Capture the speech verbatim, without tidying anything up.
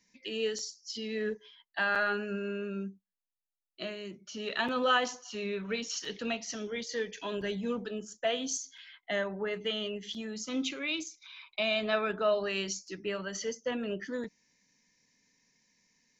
is to um, uh, to analyze, to research, to make some research on the urban space uh, within few centuries. And our goal is to build a system including